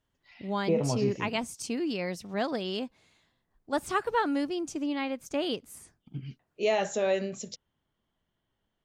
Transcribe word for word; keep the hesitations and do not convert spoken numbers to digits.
one, two, I guess two years, really. Let's talk about moving to the United States. Yeah, so in September